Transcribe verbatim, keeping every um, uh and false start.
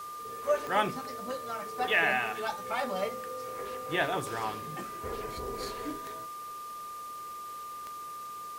Of course, Run. Something completely unexpected. Yeah. You got the Tri-Blade. Yeah, that was wrong.